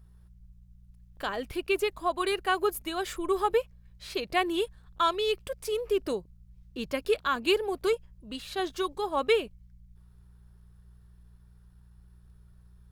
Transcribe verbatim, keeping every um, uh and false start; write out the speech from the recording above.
কাল থেকে যে খবরের কাগজ দেওয়া শুরু হবে সেটা নিয়ে আমি একটু চিন্তিত। এটা কি আগের মতোই বিশ্বাসযোগ্য হবে?